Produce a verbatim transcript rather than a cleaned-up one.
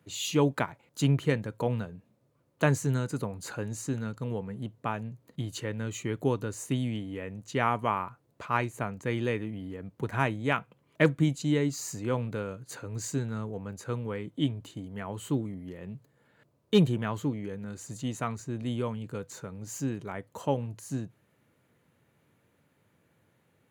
修改晶片的功能。但是呢，这种程式呢，跟我们一般以前呢学过的 C 语言、Java、Python 这一类的语言不太一样。F P G A 使用的程式呢，我们称为硬体描述语言。硬体描述语言呢，实际上是利用一个程式来控制